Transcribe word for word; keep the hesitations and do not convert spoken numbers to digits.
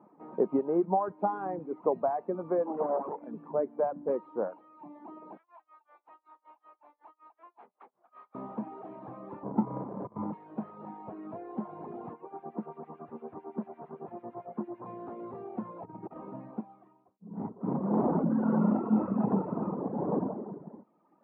If you need more time, just go back in the video and click that picture.